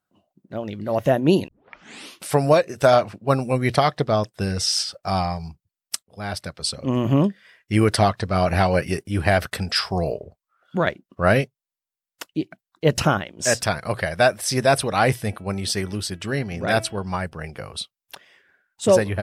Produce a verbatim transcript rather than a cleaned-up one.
I don't even know what that means. From what the, when when we talked about this um, last episode, mm-hmm. you had talked about how it, you have control, right? Right. At times. At time. Okay. That see, that's what I think when you say lucid dreaming. Right. That's where my brain goes. So that you have